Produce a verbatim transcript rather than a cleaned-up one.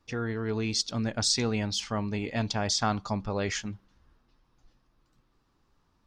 released on the Oscillions from the Anti-Sun compilation.